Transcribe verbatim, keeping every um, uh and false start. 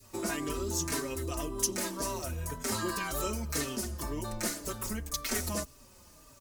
Bangers were about to arrive with their vocal group, the Crypt Kicker.